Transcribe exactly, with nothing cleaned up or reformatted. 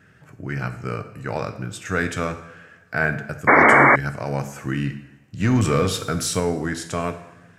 we have the Y A L administrator, and at the bottom we have our three users. And so we start